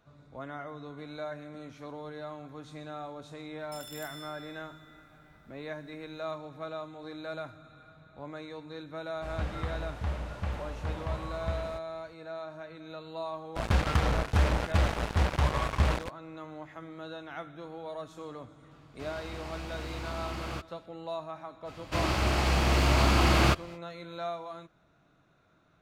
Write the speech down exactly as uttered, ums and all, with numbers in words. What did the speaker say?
ونعوذ بالله من شرور أنفسنا وسيئات أعمالنا، من يهده الله فلا مضل له ومن يضلل فلا هادي له، وأشهد أن لا إله إلا الله وحده لا شريك له، وأشهد أن محمدًا عبده ورسوله. يا أيها الذين آمنوا اتقوا الله حق تقاته ولا تموتن إلا وأنتم